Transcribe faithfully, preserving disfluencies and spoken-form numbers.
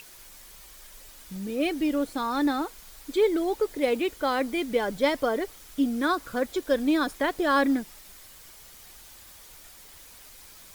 में बिरोसान आं जे लोक क्रैडिट कार्ड दे ब्याजै पर इन्ना खर्च करने आस्तै त्यार न।